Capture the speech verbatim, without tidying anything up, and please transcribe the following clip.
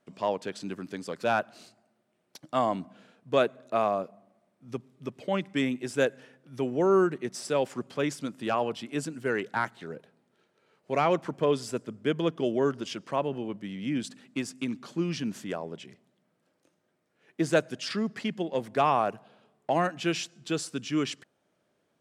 politics and different things like that. Um, but uh, the, the point being is that the word itself, replacement theology, isn't very accurate. What I would propose is that the biblical word that should probably be used is inclusion theology. Is that the true people of God aren't just, just the Jewish people.